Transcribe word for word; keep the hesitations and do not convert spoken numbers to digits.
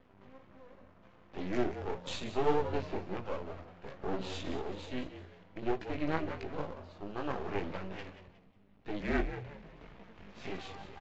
っていうこう地蔵ですよね、バーガーって。美味しい美味しい魅力的なんだけど、そんなの俺いらねえっていう選手。